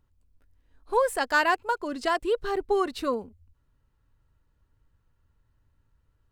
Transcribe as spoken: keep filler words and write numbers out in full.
હું સકારાત્મક ઉર્જાથી ભરપૂર છું.